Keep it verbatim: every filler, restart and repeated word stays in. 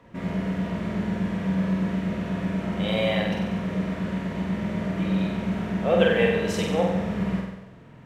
And the other end of the signal